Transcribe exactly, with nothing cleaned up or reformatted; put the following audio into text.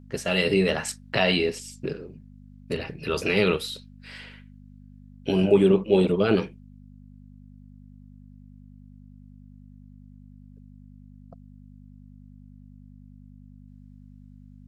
que sale así de las calles de, de, la- de los negros, un muy, ur- muy urbano.